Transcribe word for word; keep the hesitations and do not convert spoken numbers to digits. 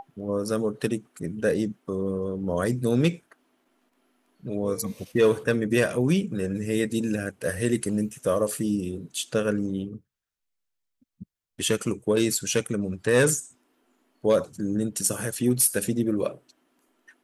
وزي ما قلت لك ابدأي بمواعيد نومك وظبطيها واهتمي بيها قوي، لأن هي دي اللي هتأهلك إن أنت تعرفي تشتغلي بشكل كويس وشكل ممتاز في وقت اللي أنت صاحية فيه، وتستفيدي بالوقت.